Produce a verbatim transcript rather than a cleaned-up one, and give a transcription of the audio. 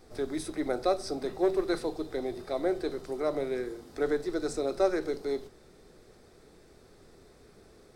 Trebuie suplimentat, sunt de conturi de făcut pe medicamente, pe programele preventive de sănătate, pe, pe